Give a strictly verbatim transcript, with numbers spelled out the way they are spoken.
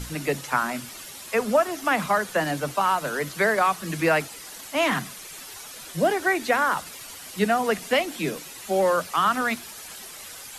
a good time. It, what is my heart then as a father? It's very often to be like, man, what a great job. You know, like, thank you for honoring